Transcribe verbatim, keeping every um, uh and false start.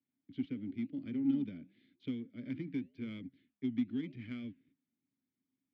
six or seven people. I don't know that. So I, I think that um, it would be great to have